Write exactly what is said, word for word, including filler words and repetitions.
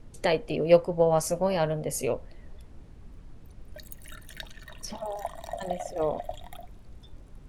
きたいっていう欲望はすごいあるんですよ。そうなんですよ。